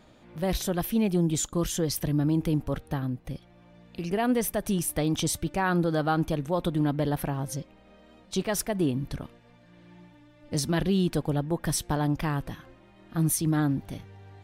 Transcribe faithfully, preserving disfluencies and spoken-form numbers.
Verso la fine di un discorso estremamente importante, il grande statista, incespicando davanti al vuoto di una bella frase, ci casca dentro e, smarrito con la bocca spalancata, ansimante,